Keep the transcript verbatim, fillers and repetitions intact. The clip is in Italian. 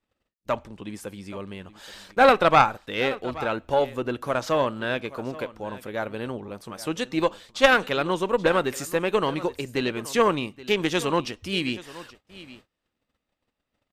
da un punto di vista fisico almeno. Dall'altra parte, Dall'altra oltre parte, al P O V del Corazon, eh, che comunque può non fregarvene nulla, insomma è soggettivo, c'è anche l'annoso problema del sistema economico e delle pensioni, che invece sono oggettivi.